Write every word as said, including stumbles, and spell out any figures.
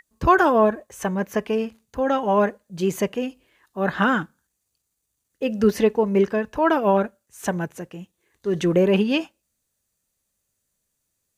थोड़ा और समझ सके, थोड़ा और जी सके और हाँ, एक दूसरे को मिलकर थोड़ा और समझ सकें। तो जुड़े रहिए।